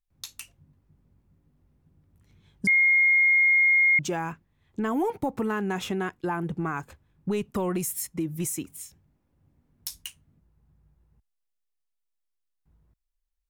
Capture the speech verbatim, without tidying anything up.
Abuja na one popular national landmark where tourists dey visit.